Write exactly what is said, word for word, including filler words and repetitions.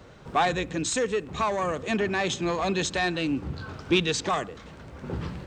by the concerted power of international understanding be discarded.